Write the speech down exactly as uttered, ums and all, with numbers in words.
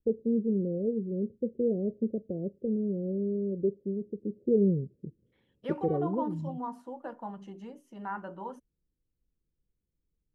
pouquinho de nós junto, porque acham que a pasta não é docinho o suficiente. E Eu, por como aí não não. consumo açúcar, como te disse, nada doce,